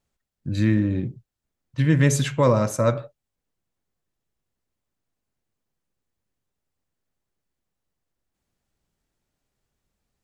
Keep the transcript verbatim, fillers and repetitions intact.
de, de vivência escolar, sabe?